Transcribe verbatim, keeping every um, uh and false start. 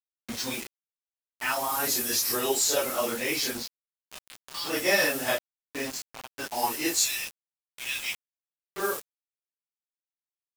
between allies in this drill, seven other nations, again, had been on its